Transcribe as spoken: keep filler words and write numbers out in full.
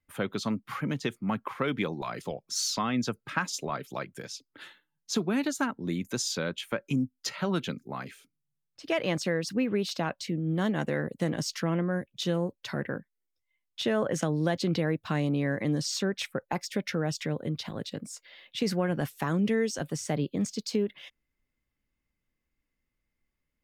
focus on primitive microbial life or signs of past life like this. So where does that leave the search for intelligent life? To get answers, we reached out to none other than astronomer Jill Tarter. Jill is a legendary pioneer in the search for extraterrestrial intelligence. She's one of the founders of the SETI Institute